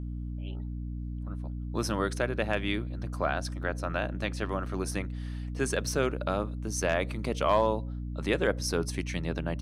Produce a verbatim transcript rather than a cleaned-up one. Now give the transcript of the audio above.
Wonderful. Well, listen, we're excited to have you in the class. Congrats on that. And thanks, everyone, for listening to this episode of The Zag. You can catch all of the other episodes featuring the other nineteen